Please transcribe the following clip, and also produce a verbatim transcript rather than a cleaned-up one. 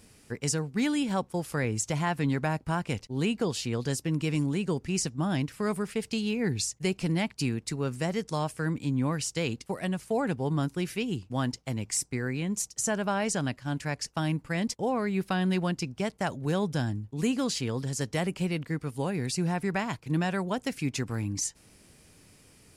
is a really helpful phrase to have in your back pocket. Legal Shield has been giving legal peace of mind for over fifty years. They connect you to a vetted law firm in your state for an affordable monthly fee. Want an experienced set of eyes on a contract's fine print, or you finally want to get that will done? Legal Shield has a dedicated group of lawyers who have your back, no matter what the future brings.